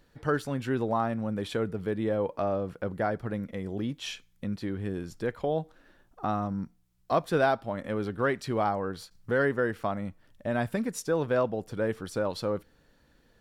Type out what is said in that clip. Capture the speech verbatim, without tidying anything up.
Personally drew the line when they showed the video of a guy putting a leech into his dick hole. Um, up to that point, it was a great two hours. Very, very funny. And I think it's still available today for sale. So if